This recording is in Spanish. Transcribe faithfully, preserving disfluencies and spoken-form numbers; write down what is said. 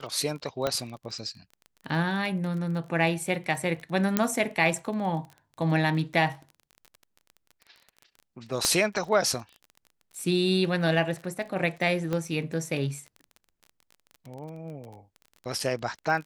cuatrocientos huesos, una cosa así. Ay, no, no, no, por ahí cerca, cerca. Bueno, no cerca, es como, como la mitad. ¿Doscientos huesos? Sí, bueno, la respuesta correcta es doscientos seis. Oh, o sea, hay bastante